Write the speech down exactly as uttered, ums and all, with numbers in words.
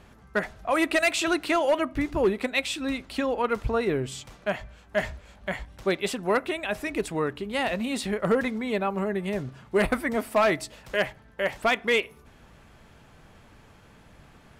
Uh, oh, you can actually kill other people. You can actually kill other players. Uh, uh, uh. Wait, is it working? I think it's working. Yeah, and he's hurting me and I'm hurting him. We're having a fight. Uh, uh, fight me.